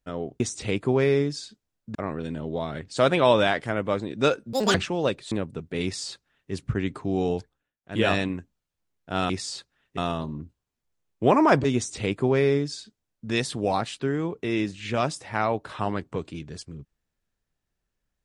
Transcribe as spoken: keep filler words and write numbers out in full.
know, his takeaways. I don't really know why. So I think all of that kind of bugs me. The, the actual like swing of the bass is pretty cool. And yeah. then uh, um, one of my biggest takeaways this watch through is just how comic booky this movie.